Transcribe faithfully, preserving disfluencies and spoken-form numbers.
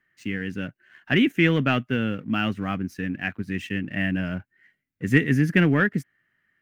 year is uh, how do you feel about the Miles Robinson acquisition? And uh, is it is this going to work? Is